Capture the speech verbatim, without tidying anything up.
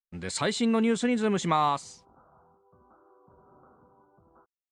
で最新のニュースにズームします。